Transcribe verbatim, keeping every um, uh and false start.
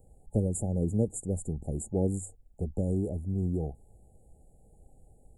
Verrazano's next resting place was the Bay of New York.